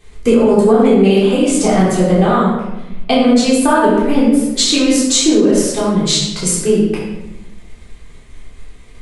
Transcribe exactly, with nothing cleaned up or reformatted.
The old woman made haste to answer the knock, and when she saw the prince, she was too astonished to speak.